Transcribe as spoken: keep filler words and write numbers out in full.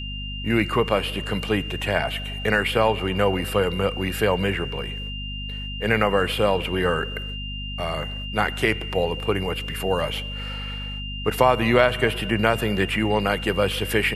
You equip us to complete the task. In ourselves, we know we fail, we fail miserably. In and of ourselves, we are uh, not capable of putting what's before us. But Father, you ask us to do nothing that you will not give us sufficient